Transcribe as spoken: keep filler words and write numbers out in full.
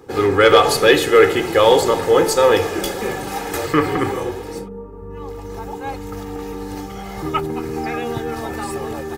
A little rev up speech. We've got to kick goals, not points, don't we?